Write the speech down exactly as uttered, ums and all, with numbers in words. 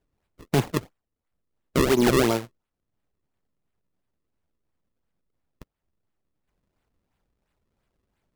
Bener memang.